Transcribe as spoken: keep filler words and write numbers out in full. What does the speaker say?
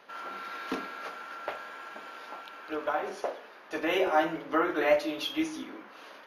Hello guys, today I'm very glad to introduce you.